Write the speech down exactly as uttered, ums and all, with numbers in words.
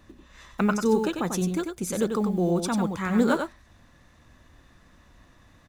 Mặc dù kết quả chính thức thì sẽ được công bố trong một tháng nữa.